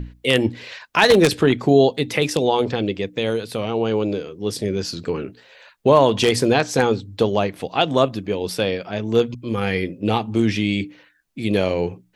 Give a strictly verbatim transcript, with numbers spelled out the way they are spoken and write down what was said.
And I think that's pretty cool. It takes a long time to get there. So I don't want anyone to, listening to this is going, well, Jason, that sounds delightful. I'd love to be able to say I lived my not bougie, you know,